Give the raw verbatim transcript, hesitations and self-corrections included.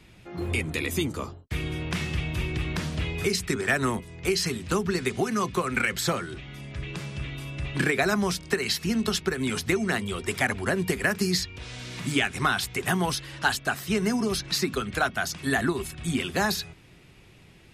En Telecinco. Este verano es el doble de bueno con Repsol. Regalamos trescientos premios de un año de carburante gratis y además te damos hasta cien euros si contratas la luz y el gas